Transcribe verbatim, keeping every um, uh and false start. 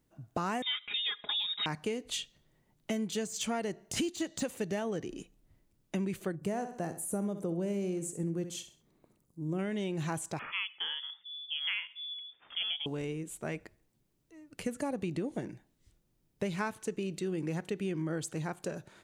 buy the package and just try to teach it to fidelity. And we forget that some of the ways in which learning has to ways like kids got to be doing. They have to be doing. They have to be immersed. They have to